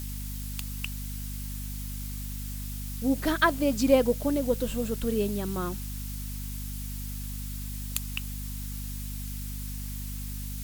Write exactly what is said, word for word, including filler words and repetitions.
guka athinjire nguku niguo tucucu turie nyama.